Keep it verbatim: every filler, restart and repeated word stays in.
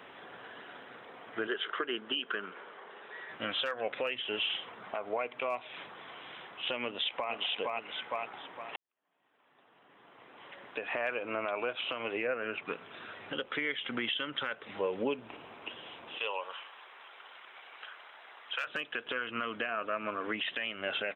but it's pretty deep in, in several places. I've wiped off some of the spots, spot, spot, spot that had it, and then I left some of the others, but it appears to be some type of a wood filler. So I think that there's no doubt I'm going to restain this after